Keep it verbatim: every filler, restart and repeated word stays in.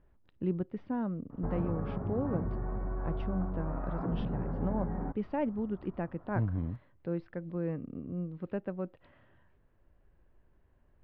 либо ты сам даешь повод о чем-то размышлять. Но писать будут и так, и так. Угу. То есть, как бы, вот это вот